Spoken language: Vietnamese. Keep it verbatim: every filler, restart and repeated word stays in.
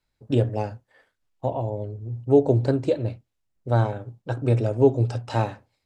Điểm là họ vô cùng thân thiện này, và đặc biệt là vô cùng thật thà.